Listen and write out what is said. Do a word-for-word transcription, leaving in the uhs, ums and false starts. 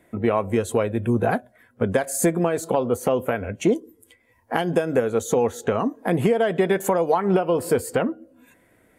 It'll be obvious why they do that. But that sigma is called the self-energy. And then there's a source term. And here I did it for a one-level system.